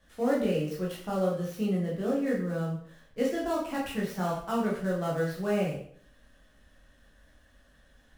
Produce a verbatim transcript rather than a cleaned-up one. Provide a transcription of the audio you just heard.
Four days which followed the scene in the billiard room, Isabel kept herself out of her lover's way.